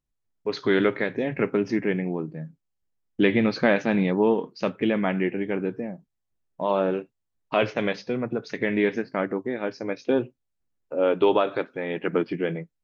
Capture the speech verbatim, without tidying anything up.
उसको ये लोग कहते हैं ट्रिपल सी ट्रेनिंग बोलते हैं। लेकिन उसका ऐसा नहीं है, वो सबके लिए मैंडेटरी कर देते हैं। और हर सेमेस्टर, मतलब सेकेंड ईयर से स्टार्ट होके हर सेमेस्टर दो बार करते हैं ये ट्रिपल सी ट्रेनिंग।